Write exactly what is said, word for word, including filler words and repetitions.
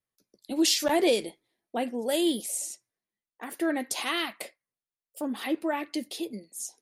It was shredded, like lace, after an attack from hyperactive kittens.